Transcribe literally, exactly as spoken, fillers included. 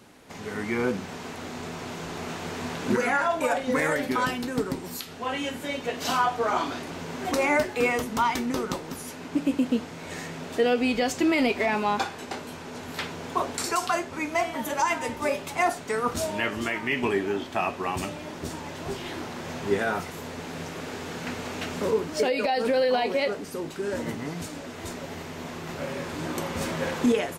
Very good. Where, where, where is my noodles? What do you think of top ramen? Where is my noodles? It'll be just a minute, Grandma. Well, nobody remembers that I'm the great tester. Never make me believe this is top ramen. Yeah. Oh, so you guys really like it? It looks so good. Mm-hmm. Yes.